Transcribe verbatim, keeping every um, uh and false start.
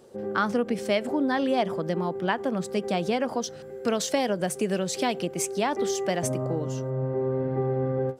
Άνθρωποι φεύγουν, άλλοι έρχονται, μα ο πλάτανος στέκει αγέροχος, προσφέροντας τη δροσιά και τη σκιά του στους περαστικούς.